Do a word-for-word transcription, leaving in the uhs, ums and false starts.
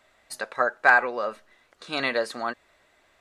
A park battle of Canada's one.